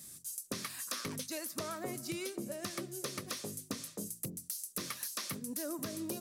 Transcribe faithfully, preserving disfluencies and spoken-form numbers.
I just wanted you. And when you